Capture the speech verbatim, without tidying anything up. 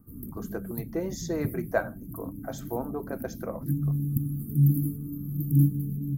statunitense e britannico a sfondo catastrofico.